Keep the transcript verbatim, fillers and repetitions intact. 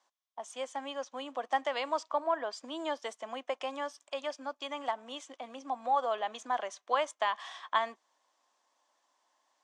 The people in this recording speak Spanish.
Así es, amigos, muy importante. Vemos cómo los niños desde muy pequeños, ellos no tienen la mis- el mismo modo, la misma respuesta ante